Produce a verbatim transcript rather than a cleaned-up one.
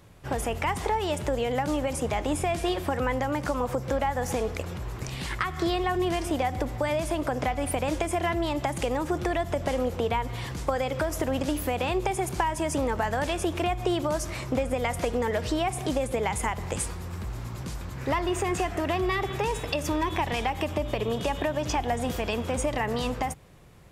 José Castro y estudio en la Universidad ICESI formándome como futura docente. Aquí en la universidad tú puedes encontrar diferentes herramientas que en un futuro te permitirán poder construir diferentes espacios innovadores y creativos desde las tecnologías y desde las artes. La licenciatura en Artes es una carrera que te permite aprovechar las diferentes herramientas